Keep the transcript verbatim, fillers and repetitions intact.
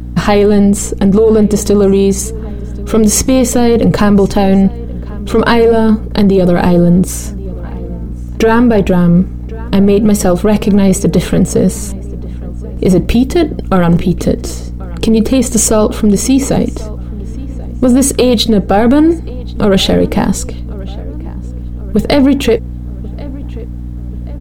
Highlands and Lowland distilleries, from the Speyside and Campbelltown, from Islay and the other islands. Dram by dram, I made myself recognise the differences. Is it peated or unpeated? Can you taste the salt from the seaside? Was this aged in a bourbon or a sherry cask? With every trip,